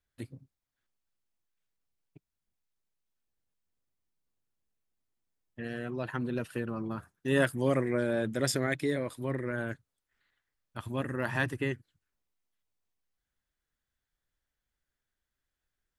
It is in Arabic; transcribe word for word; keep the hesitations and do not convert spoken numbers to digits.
آه، والله الحمد لله بخير. والله ايه اخبار آه، الدراسة معاك؟ ايه واخبار آه، اخبار حياتك ايه؟